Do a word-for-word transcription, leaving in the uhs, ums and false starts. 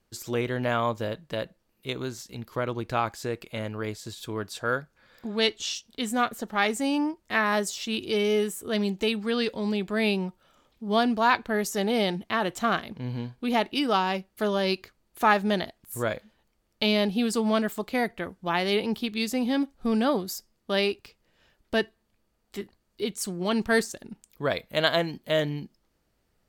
later now that, that it was incredibly toxic and racist towards her. Which is not surprising, as she is, I mean, they really only bring one black person in at a time. Mm-hmm. We had Eli for like five minutes. Right. And he was a wonderful character. Why they didn't keep using him, who knows? Like, but th- it's one person. Right. And, and, and